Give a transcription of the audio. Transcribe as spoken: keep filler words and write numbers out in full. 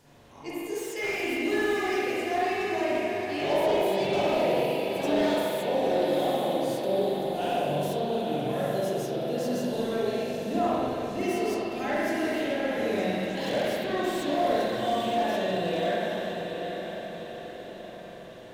It's the stage, literally. It's not even like fancy. Someone else. This is this is literally no. This is Pirates of the Caribbean. Let's throw swords on that in there.